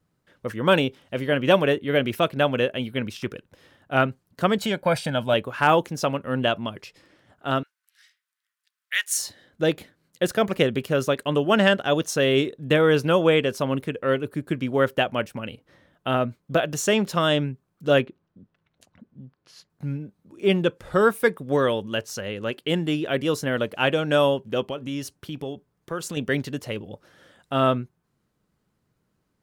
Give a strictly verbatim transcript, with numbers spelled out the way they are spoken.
But for your money, if you're going to be done with it, you're going to be fucking done with it, and you're going to be stupid. Um, coming to your question of like, how can someone earn that much? Um, it's like, it's complicated because like on the one hand, I would say there is no way that someone could earn, could, could be worth that much money. Um, but at the same time, like in the perfect world, let's say, like in the ideal scenario, like I don't know what these people personally bring to the table. Um,